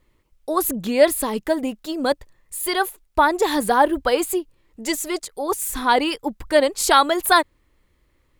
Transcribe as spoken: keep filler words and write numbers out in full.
ਉਸ gear cycle ਦੀ ਕੀਮਤ ਸਿਰਫ਼ ਪੰਜ ਹਜ਼ਾਰ ਰੁਪਏ ਸੀ, ਜਿਸ ਵਿੱਚ ਉਹ ਸਾਰੇ ਉਪਕਰਨ ਸ਼ਾਮਲ ਸਨ।